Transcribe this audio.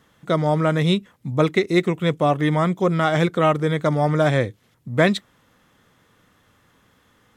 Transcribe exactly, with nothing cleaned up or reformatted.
का मामला नहीं बल्कि एक रुकने पार्लिमान को नाअहल करार देने का मामला है। बेंच